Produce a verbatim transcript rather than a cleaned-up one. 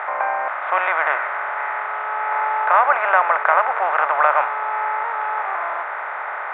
சொல்லிவிடு. காவல் இல்லாமல் களவு போகிறது உலகம்.